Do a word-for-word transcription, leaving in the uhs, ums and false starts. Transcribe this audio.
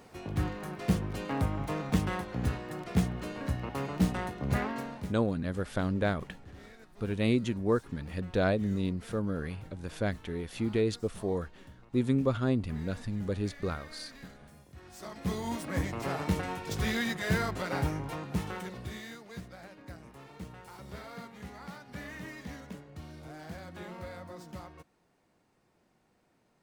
No one ever found out, but an aged workman had died in the infirmary of the factory a few days before, leaving behind him nothing but his blouse. Some fools may try to steal your girl, but I can deal with that guy. I love you, I need you. Have you ever stopped?